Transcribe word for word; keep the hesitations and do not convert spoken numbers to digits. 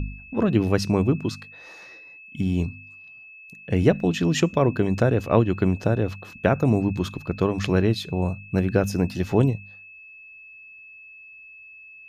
Вроде бы восьмой выпуск. И я получил еще пару комментариев, аудиокомментариев к пятому выпуску, в котором шла речь о навигации на телефоне.